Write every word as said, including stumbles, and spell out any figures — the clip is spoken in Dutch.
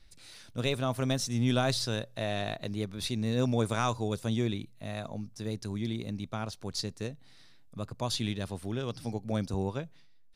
Nog even dan voor de mensen die nu luisteren uh, en die hebben misschien een heel mooi verhaal gehoord van jullie. Uh, om te weten hoe jullie in die paardensport zitten. Welke passie jullie daarvoor voelen. Want dat vond ik ook mooi om te horen.